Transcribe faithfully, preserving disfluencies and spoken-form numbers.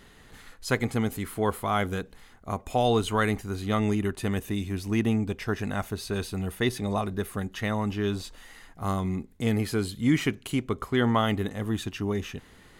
Second Timothy four five, that uh, Paul is writing to this young leader, Timothy, who's leading the church in Ephesus, and they're facing a lot of different challenges. Um, and he says, you should keep a clear mind in every situation.